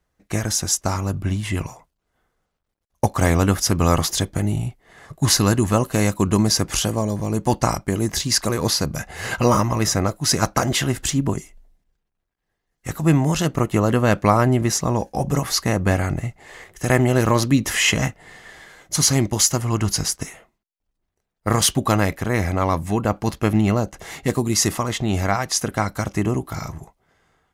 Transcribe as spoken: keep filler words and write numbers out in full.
Ker se stále blížilo. Okraj ledovce byl roztřepený, kusy ledu velké jako domy se převalovaly, potápěly, třískaly o sebe, lámaly se na kusy a tančily v příboji. Jakoby moře proti ledové pláni vyslalo obrovské berany, které měly rozbít vše, co se jim postavilo do cesty. Rozpukané kryje hnala voda pod pevný led, jako když si falešný hráč strká karty do rukávu.